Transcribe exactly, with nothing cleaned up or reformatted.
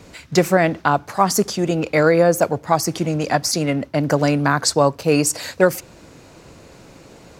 different uh, prosecuting areas that were prosecuting the Epstein and, and Ghislaine Maxwell case. There are